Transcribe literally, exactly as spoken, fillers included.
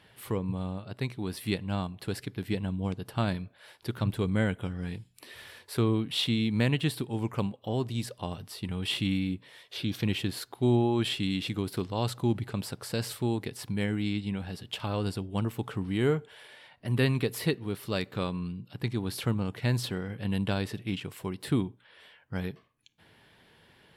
from, uh, I think it was Vietnam, to escape the Vietnam War at the time, to come to America, right? So she manages to overcome all these odds. You know, she she finishes school, she she goes to law school, becomes successful, gets married, you know, has a child, has a wonderful career, and then gets hit with like, um, I think it was terminal cancer, and then dies at the age of forty-two, right?